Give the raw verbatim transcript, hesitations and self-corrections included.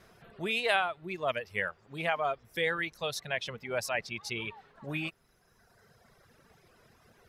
We uh, we love it here. We have a very close connection with U S I T T. We